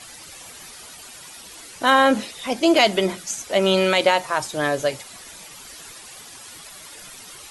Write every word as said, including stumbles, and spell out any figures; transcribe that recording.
Um, I think I'd been, I mean, my dad passed when I was like